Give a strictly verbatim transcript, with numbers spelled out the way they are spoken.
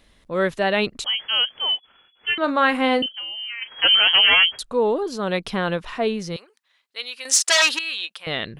Or if that ain't on my hand scores on account of hazing, then you can stay here, you can.